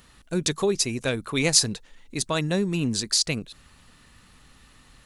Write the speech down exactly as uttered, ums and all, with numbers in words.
Odocoity, though quiescent, is by no means extinct.